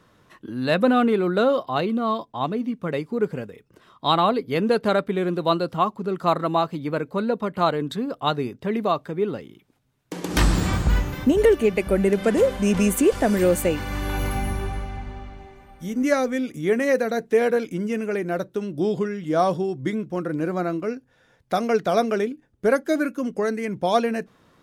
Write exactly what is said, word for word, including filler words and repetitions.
லெபனானில் உள்ள ஐநா அமைதிப்படை கூறுகிறது. ஆனால் எந்த தரப்பிலிருந்து வந்த தாக்குதல் காரணமாக இவர் கொல்லப்பட்டார் என்று அது தெளிவாக்கவில்லை. நீங்கள் கேட்டுக்கொண்டிருப்பது பிபிசி தமிழோசை. இந்தியாவில் இணையதள தேடல் இன்ஜின்களை நடத்தும் கூகுள், யாஹூ, பிங் போன்ற நிறுவனங்கள் தங்கள் தளங்களில் பிறக்கவிருக்கும் குழந்தையின் பாலின